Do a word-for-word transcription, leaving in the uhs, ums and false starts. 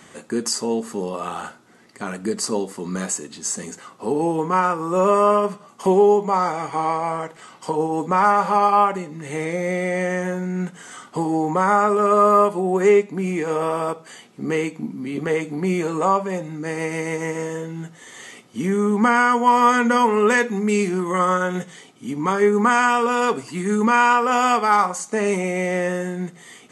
a good soulful, uh, got a good soulful message. It sings, "Oh my love, hold my heart, hold my heart in hand. Oh my love, wake me up, you make me, make me a loving man. You my one, don't let me run. You my, you my love, with you my love I'll stand.